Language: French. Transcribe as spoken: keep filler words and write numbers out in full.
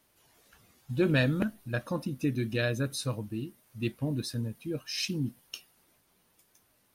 De même, la quantité de gaz absorbé dépend de sa nature chimique.